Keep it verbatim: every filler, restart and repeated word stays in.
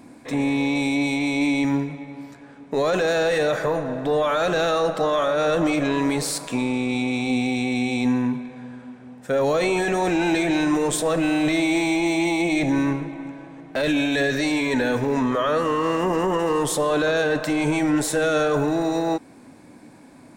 ولا يحض على طعام المسكين فويل للمصلين الذين هم عن صلاتهم ساهون